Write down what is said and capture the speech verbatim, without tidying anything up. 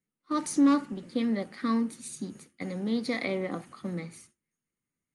Portsmouth became the county seat and a major area of commerce.